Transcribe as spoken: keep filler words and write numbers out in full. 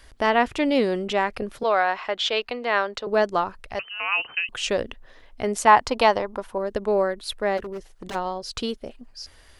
That afternoon, Jack and Flora had shaken down to wedlock as should, and sat together before the board spread with the doll's tea things.